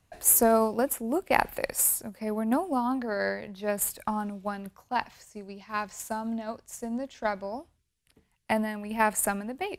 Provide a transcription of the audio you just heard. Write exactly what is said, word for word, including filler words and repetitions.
So let's look at this. Okay, we're no longer just on one clef. See, we have some notes in the treble, and then we have some in the bass.